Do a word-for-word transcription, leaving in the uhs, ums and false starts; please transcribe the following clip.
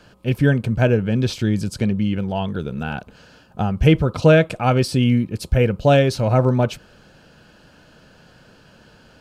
If you're in competitive industries, it's going to be even longer than that. Um, pay-per-click, obviously it's pay to play. So however much